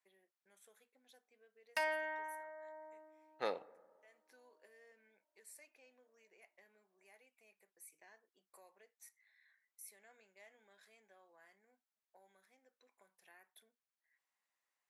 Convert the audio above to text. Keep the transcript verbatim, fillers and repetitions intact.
não sou rica, mas já estive a ver essa situação. Hum. Portanto, hum, eu sei que a imobiliária, a imobiliária tem a capacidade e cobra-te, se eu não me engano, uma renda ao ano ou uma renda por contrato